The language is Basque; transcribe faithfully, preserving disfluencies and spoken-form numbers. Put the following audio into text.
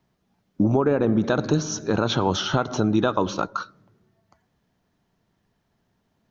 Umorearen bitartez errazago sartzen dira gauzak.